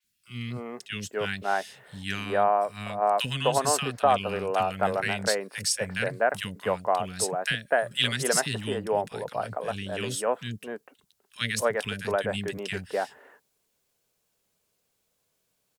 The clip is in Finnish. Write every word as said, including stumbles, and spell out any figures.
Mm, mm, just, just näin. näin. Ja, ja äh, tuohon on, on sitten saatavilla tällainen range extender, joka, joka tulee, tulee sitten ilmeisesti siihen juomapullapaikalle. Eli, Eli jos, jos nyt oikeasti, oikeasti tulee tehtyä niin pitkiä